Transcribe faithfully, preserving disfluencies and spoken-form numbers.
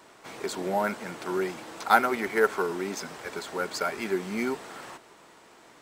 is one in three. I know you're here for a reason at this website. Either you